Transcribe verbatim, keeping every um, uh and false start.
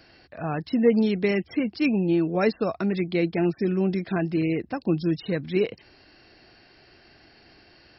今年你被最近年外所阿美国央视龙的看的大工作切不。